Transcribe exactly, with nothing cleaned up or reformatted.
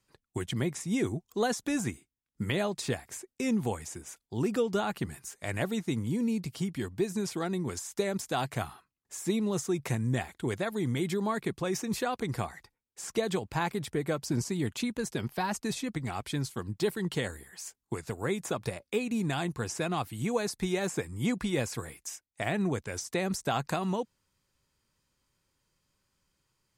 which makes you less busy. Mail checks, invoices, legal documents, and everything you need to keep your business running with Stamps dot com. Seamlessly connect with every major marketplace and shopping cart. Schedule package pickups and see your cheapest and fastest shipping options from different carriers, with rates up to eighty-nine percent off U S P S and U P S rates. And with the Stamps dot com mobile